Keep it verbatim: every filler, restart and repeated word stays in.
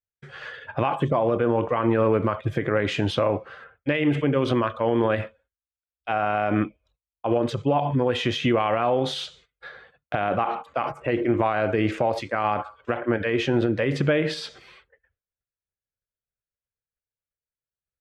I've actually got a little bit more granular with my configuration. So names, Windows and Mac only. Um, I want to block malicious U R Ls. Uh, that, that's taken via the FortiGuard recommendations and database.